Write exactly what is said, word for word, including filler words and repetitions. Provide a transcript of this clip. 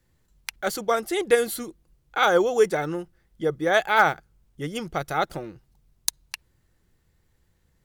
Asubɔnten Dansu a ɛwɔ Wagya no yɛ beae a yɛyi mpataa tɔn.